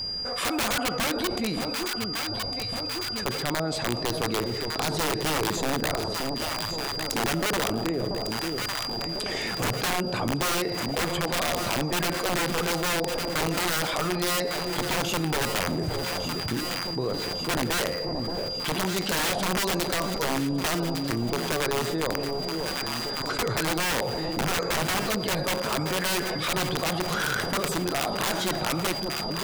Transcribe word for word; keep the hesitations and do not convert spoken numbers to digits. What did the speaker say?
하나하나 더 깊이 처참한 상태 속에 빠져 되어 있습니다. 반대로 안 돼요. 어떤 담배 꼴초가 담배를 끊어보려고 온도를 하루에 두 통씩 먹었답니다. 먹었어요. 그런데 두 통씩 계속 먹으니까 온단 중독자가 되었어요. 그래가지고 이걸 어떤 끊기 하니까 담배를 하루 두 가지 확 먹었습니다. 같이 담배